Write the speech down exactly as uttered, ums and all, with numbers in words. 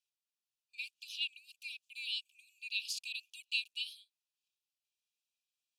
ਮੈਂ ਤੁਹਾਨੂੰ ਅਤੇ ਆਪਣੇ ਆਪ ਨੂੰ ਨਿਰਾਸ਼ ਕਰਨ ਤੋਂ ਡਰਦਾ ਹਾਂ।